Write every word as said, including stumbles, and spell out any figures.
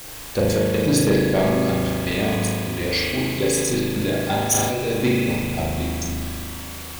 Das Verhältnis der Gaben an Primär- und Sekundärspur lässt sich in der Anzahl der Winklungen ablesen.